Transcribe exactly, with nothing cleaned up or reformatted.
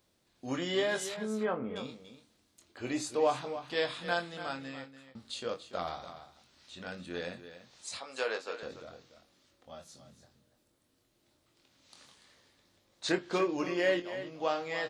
우리의 생명이 그리스도와 함께 하나님 안에 감추었다. 지난주에 삼 절에서 저희가 보았습니다. 즉 그 우리의 영광의